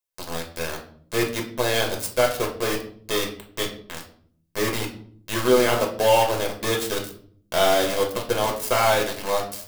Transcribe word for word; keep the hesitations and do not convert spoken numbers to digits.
something like that. Big plant, it's special place, big, big, maybe you're really on the ball and ambitious, uh, you know, something outside and you want